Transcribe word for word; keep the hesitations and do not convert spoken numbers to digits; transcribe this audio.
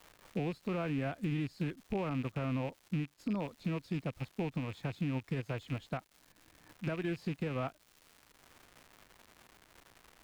オーストラリア、イギリス、ポーランドからのみっつの血のついたパスポートの写真を掲載しました。ダブリューエスシーケー は